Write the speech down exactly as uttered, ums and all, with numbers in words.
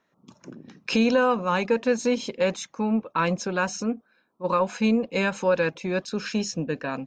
Keeler weigerte sich, Edgecumbe einzulassen, woraufhin er vor der Tür zu schießen begann.